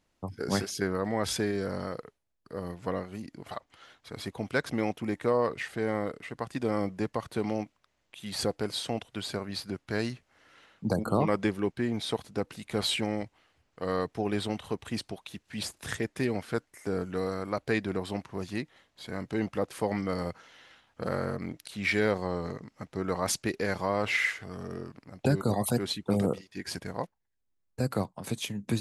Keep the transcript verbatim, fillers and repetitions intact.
Non, C'est ouais. c'est- c'est vraiment assez, euh, euh, voilà, ri- enfin, c'est assez complexe, mais en tous les cas, je fais, un- je fais partie d'un département qui s'appelle Centre de services de paye, où on D'accord. a développé une sorte d'application euh, pour les entreprises pour qu'ils puissent traiter en fait le- le- la paye de leurs employés. C'est un peu une plateforme euh, euh, qui gère euh, un peu leur aspect R H, euh, un peu D'accord. En partie fait, aussi euh, comptabilité, et cetera. d'accord. En fait, j'ai une, pe-